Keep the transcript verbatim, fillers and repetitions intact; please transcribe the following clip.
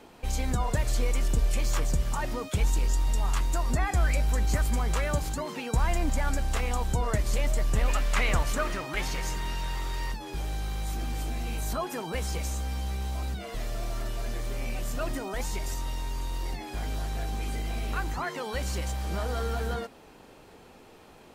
All that shit is fictitious, I blow kisses. Don't matter if we're just more rails, we'll be lining down the pail for a chance to fill a pail. So delicious, so delicious, so delicious. I'm Cardelicious, la la la la.